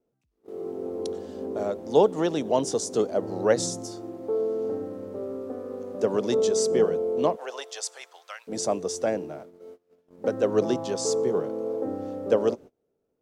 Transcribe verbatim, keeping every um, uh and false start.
Uh, Lord really wants us to arrest the religious spirit. Not religious people, don't misunderstand that. But the religious spirit. The re-